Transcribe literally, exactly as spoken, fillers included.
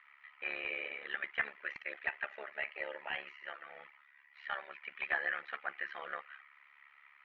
e lo mettiamo in queste piattaforme che ormai si sono, si sono moltiplicate, non so quante sono,